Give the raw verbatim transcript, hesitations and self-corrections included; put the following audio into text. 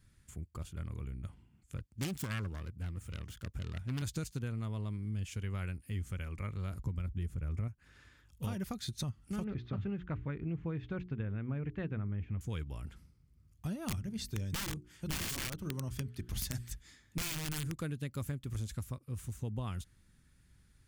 funkar sådär någorlunda. För att det är inte så allvarligt det här med föräldraskap heller. Jag menar, största delen av alla människor i världen är ju föräldrar eller kommer att bli föräldrar. Och, ah, är det faktiskt så? No, faktiskt nu, så. Alltså nu, skaffar, nu får ju största delen, majoriteten av människorna får ju barn. Ah, ja, det visste jag inte. Jag trodde, jag trodde det var någon femtio procent. Nej, men hur kan du tänka att femtio procent ska få, få, få barn?